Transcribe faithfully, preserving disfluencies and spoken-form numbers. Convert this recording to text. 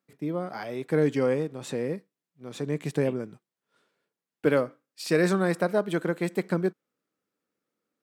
ahí creo yo, ¿eh? No sé, ¿eh? No sé ni de qué estoy hablando. Pero si eres una startup, yo creo que este cambio